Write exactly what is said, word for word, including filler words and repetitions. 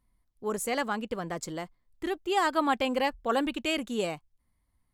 ஒரு சேல வாங்கிட்டு வந்தாச்சுல, திருப்தியே ஆக மாட்டேங்கற, பொலம்பிக்கிட்டே இருக்கியே.